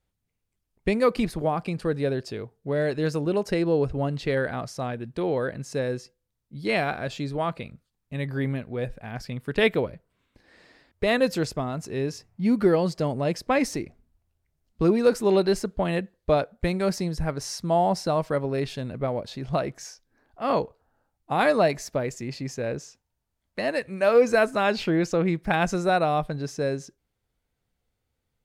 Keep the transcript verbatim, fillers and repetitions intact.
Bingo keeps walking toward the other two, where there's a little table with one chair outside the door, and says, yeah, as she's walking, in agreement with asking for takeaway. Bandit's response is, you girls don't like spicy. Bluey looks a little disappointed, but Bingo seems to have a small self-revelation about what she likes. Oh, I like spicy, she says. Bandit knows that's not true, so he passes that off and just says,